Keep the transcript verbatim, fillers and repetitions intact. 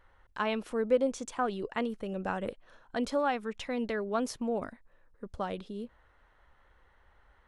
I am forbidden to tell you anything about it until I have returned there once more," replied he.